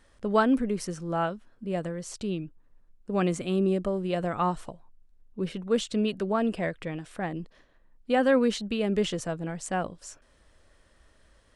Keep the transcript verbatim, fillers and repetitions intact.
The one produces love, the other esteem. The one is amiable, the other awful. We should wish to meet the one character in a friend, the other we should be ambitious of in ourselves.